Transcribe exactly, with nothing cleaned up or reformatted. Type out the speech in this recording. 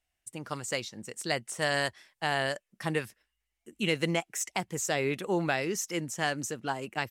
in conversations. It's led to uh, kind of, you know, the next episode almost, in terms of like, I